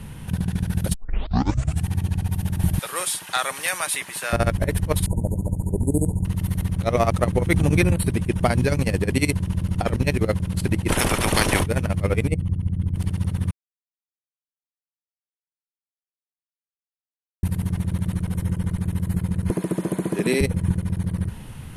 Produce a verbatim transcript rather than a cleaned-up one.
Terus armnya masih bisa ekspos. Kalau Akrapovic mungkin sedikit panjang ya, jadi armnya juga sedikit ketutupan juga. Nah kalau ini jadi